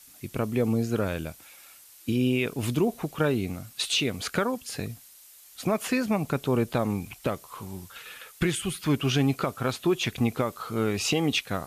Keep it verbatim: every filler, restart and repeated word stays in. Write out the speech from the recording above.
и проблемы Израиля. И вдруг Украина. С чем? С коррупцией? С нацизмом, который там так присутствует уже не как росточек, не как семечко,